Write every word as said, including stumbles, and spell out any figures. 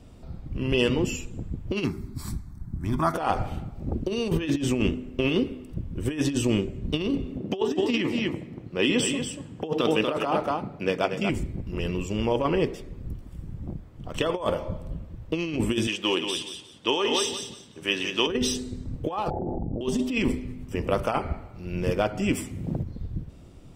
menos um. Vindo para cá. um vezes um, um. Vezes um, um. Positivo. Não é isso? Portanto, vem para cá. Negativo. Menos um novamente. Aqui agora. um vezes dois. dois. Vezes dois. quatro. Positivo. Vem para cá. Negativo.